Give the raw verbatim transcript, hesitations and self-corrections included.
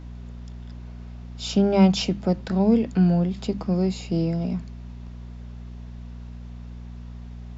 щенячий патруль мультик в эфире